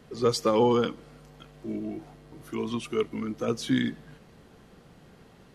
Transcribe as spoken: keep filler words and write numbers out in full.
za stavove u filozofskoj argumentaciji